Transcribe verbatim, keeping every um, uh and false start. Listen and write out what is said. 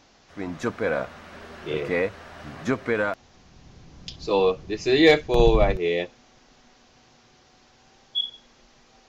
Queen Jupiter. Yeah. Okay, Jupiter. So this is U F O right here.